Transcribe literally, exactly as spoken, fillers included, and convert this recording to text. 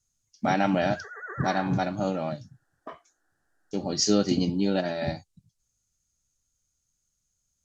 ba năm rồi á, ba năm ba năm hơn rồi. Chung hồi xưa thì nhìn như là